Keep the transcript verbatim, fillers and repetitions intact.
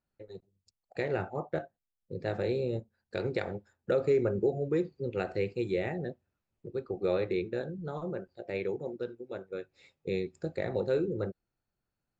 cái là hot đó, người ta phải cẩn trọng. Đôi khi mình cũng không biết là thiệt hay giả nữa. Một cái cuộc gọi điện đến nói mình đầy đủ thông tin của mình rồi thì tất cả mọi thứ mình